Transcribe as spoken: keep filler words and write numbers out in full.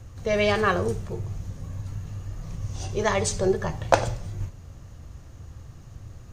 தேவையான அளவு உப்பு. இதை அடிச்சுட்டு வந்து காட்டுறேன்.